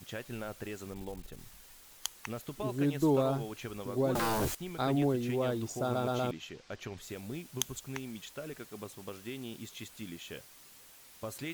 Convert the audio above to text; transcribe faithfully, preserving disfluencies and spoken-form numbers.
тщательно отрезанным ломтем. Наступал конец второго учебного года, с ним и конец учения в духовном училище, о чем все мы, выпускные, мечтали как об освобождении из чистилища. Последний